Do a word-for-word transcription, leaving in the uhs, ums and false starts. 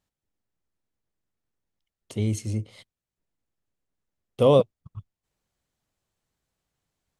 Sí, sí, sí. Todo.